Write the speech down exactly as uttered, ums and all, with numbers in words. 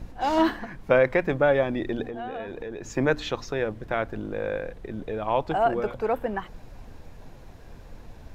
فكاتب بقى يعني السمات الشخصيه بتاعه العاطف. اه دكتوراه في النحت.